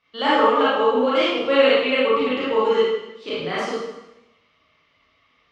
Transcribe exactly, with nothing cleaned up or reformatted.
எல்லாம் ரோட்ல போகும்போதே குப்பைகளை கீழே கொட்டி விட்டு போகுது. என்ன சு